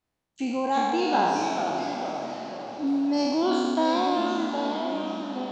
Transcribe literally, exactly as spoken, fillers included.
Figurativas. Me gusta